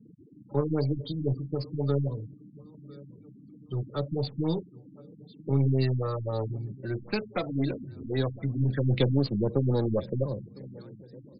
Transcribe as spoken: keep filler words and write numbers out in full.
Première étude de toute profondeur. Donc attention, on est euh, le sept avril. D'ailleurs, si vous voulez faire mon cadeau, c'est bientôt mon anniversaire.